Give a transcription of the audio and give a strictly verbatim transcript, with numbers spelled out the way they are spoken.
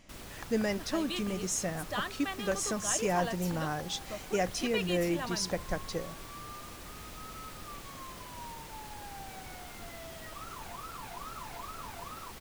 Le manteau du médecin occupe l'essentiel de l'image et attire l'œil du spectateur.